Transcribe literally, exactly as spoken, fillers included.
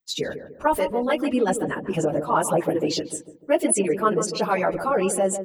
year. Profit will likely be less than that because of other costs like renovations. Redfin senior economist Shahryar Bukhari says